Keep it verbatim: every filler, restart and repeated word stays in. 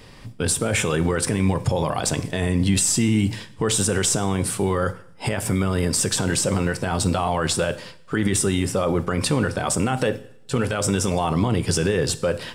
especially, where it's getting more polarizing. And you see horses that are selling for half a million, six hundred, seven hundred thousand dollars that previously you thought would bring two hundred thousand. Not that two hundred thousand isn't a lot of money, because it is, but